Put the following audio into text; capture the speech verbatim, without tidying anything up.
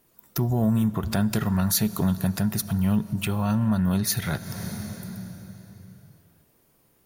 Tuvo un importante romance con el cantante español Joan Manuel Serrat.